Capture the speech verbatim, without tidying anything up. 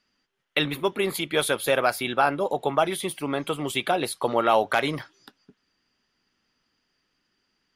El mismo principio se observa silbando o con varios instrumentos musicales, como la ocarina.